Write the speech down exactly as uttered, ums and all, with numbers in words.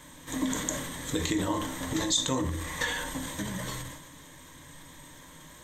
Flick it on and it's done.